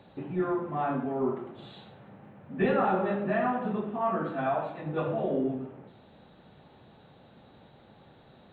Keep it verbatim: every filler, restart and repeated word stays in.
hear my words. Then I went down to the potter's house, and behold,